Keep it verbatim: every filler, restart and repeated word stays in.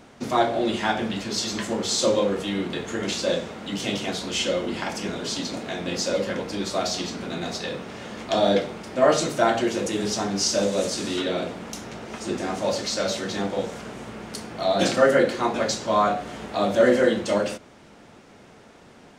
five only happened because season four was so well reviewed. They pretty much said, you can't cancel the show, we have to get another season. And they said, okay, we'll do this last season, but then that's it. Uh, there are some factors that David Simon said led to the, uh, to the downfall of success. For example, uh, it's a very, very complex plot, uh, very, very dark.